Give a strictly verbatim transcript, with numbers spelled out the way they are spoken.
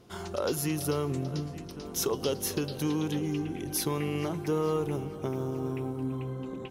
عزیزم طاقت دوری تو ندارم.